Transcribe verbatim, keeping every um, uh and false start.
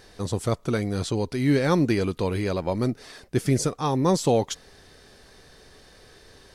som Vettel ägnar sig åt är ju en del av det hela, va? Men det finns en annan sak